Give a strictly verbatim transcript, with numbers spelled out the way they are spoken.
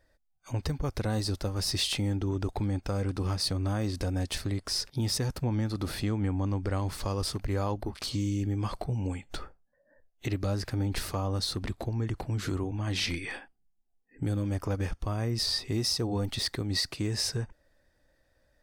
Há um tempo atrás eu estava assistindo o documentário do Racionais da Netflix e em certo momento do filme o Mano Brown fala sobre algo que me marcou muito. Ele basicamente fala sobre como ele conjurou magia. Meu nome é Kleber Paz, esse é o Antes Que Eu Me Esqueça